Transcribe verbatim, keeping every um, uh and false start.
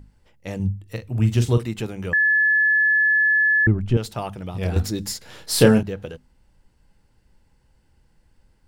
And we just looked at each other and go, we were just talking about yeah. that. It's, it's serendipitous.